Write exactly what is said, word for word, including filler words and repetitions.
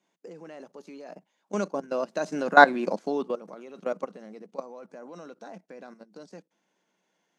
es una de las posibilidades. Uno cuando está haciendo rugby o fútbol o cualquier otro deporte en el que te puedas golpear, vos no lo estás esperando. Entonces,